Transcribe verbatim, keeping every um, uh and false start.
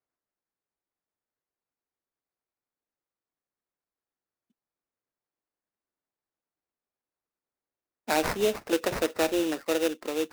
Así es, trata de sacarle el mejor del provecho.